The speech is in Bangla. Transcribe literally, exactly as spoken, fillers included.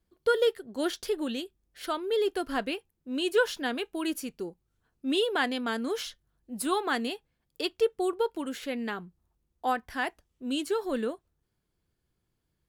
পৌত্তলিক গোষ্ঠীগুলি সম্মিলিতভাবে মিজোস নামে পরিচিত, মি মানে মানুষ, জো মানে একটি পূর্বপুরুষের নাম, অর্থাৎ মিজো হল